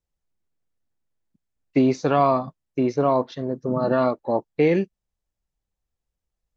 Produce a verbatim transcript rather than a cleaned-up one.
तीसरा तीसरा ऑप्शन है तुम्हारा कॉकटेल।